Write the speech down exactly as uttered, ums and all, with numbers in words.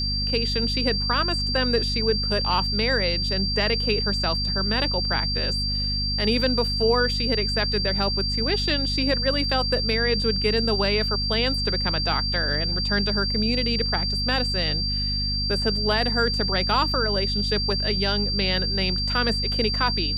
She had promised them that she would put off marriage and dedicate herself to her medical practice. And even before she had accepted their help with tuition, she had really felt that marriage would get in the way of her plans to become a doctor and return to her community to practice medicine. This had led her to break off a relationship with a young man named Thomas Ikini-Kapi,